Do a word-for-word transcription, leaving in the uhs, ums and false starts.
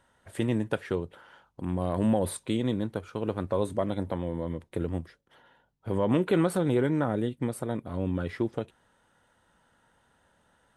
عارفين ان انت في شغل. هم هم واثقين ان انت في شغل، فانت غصب عنك انت ما, ما ما بتكلمهمش. فممكن مثلا يرن عليك مثلا او ما يشوفك